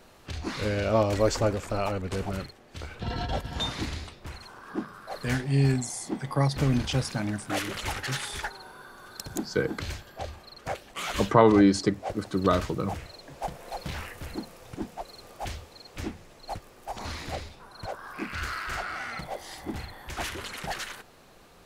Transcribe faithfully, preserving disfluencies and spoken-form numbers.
Uh, oh, if I slide off that, I'm a dead man. There is a crossbow in the chest down here for you. Sick. I'll probably stick with the rifle though.